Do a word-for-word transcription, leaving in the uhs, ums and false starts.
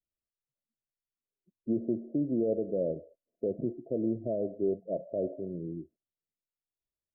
You should see the other guy. They're physically how good at fighting he is.